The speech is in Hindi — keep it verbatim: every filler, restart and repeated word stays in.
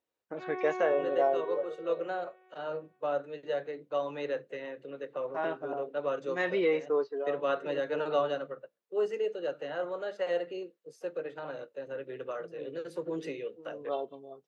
कैसा है तुमने मेरा देखा होगा कुछ लोग ना अ, बाद में जाके गाँव में ही रहते हैं, तुमने देखा होगा हाँ, कि वो हाँ। लोग ना बाहर जॉब मैं भी करते यही हैं, सोच रहा फिर हूँ बाद में कि जाके उन्हें गाँव जाना पड़ता है। वो इसीलिए तो जाते हैं यार, वो ना शहर की उससे परेशान हो जाते हैं सारे भीड़-भाड़ से, उन्हें सुकून चाहिए होता है फिर।